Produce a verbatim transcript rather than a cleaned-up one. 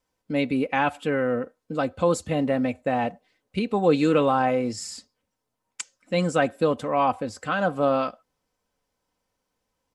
maybe after, like post-pandemic, that people will utilize things like Filter Off as kind of a